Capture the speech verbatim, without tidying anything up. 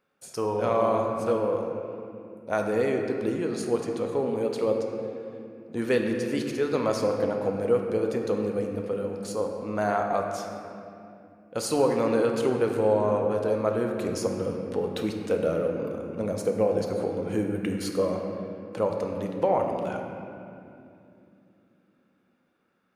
Så... Ja, så... Nej, det, är ju, det blir ju en svår situation, och jag tror att det är väldigt viktigt att de här sakerna kommer upp. Jag vet inte om ni var inne på det också, med att jag såg någon, jag tror det var vad heter det, Malukin som la upp på Twitter där om en ganska bra diskussion om hur du ska prata med ditt barn om det här.